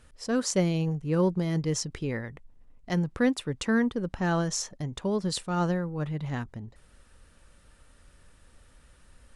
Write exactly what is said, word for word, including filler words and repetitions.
So saying, the old man disappeared, and the prince returned to the palace and told his father what had happened.